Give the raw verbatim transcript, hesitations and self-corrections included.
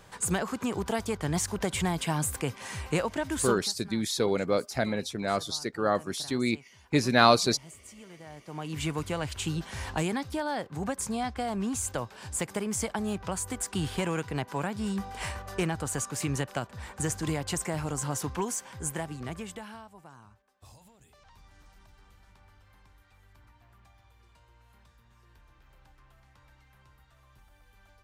Jsme ochotni utratit neskutečné částky. Je opravdu first to do so in about ten minutes from now, so stick around for Stewie, his analysis. To mají v životě lehčí a je na těle vůbec nějaké místo, se kterým si ani plastický chirurg neporadí? I na to se zkusím zeptat. Ze studia Českého rozhlasu Plus zdraví Naděžda Hávová.